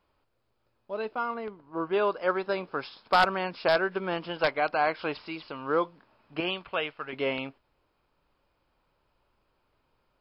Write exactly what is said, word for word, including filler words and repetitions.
Well, they finally revealed everything for Spider-Man Shattered Dimensions. I got to actually see some real gameplay for the game.